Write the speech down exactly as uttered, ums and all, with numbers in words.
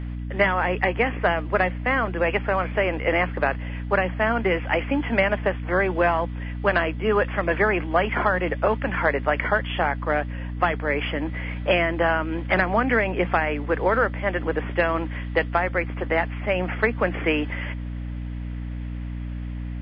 Now, I, I guess um, what I found, I guess I want to say and, and ask about, what I found is I seem to manifest very well when I do it from a very lighthearted, open-hearted, like heart chakra vibration. And um, and I'm wondering if I would order a pendant with a stone that vibrates to that same frequency,